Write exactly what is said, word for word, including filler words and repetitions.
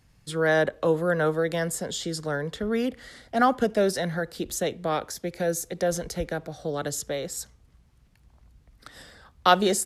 read over and over again since she's learned to read, and I'll put those in her keepsake box because it doesn't take up a whole lot of space. Obviously,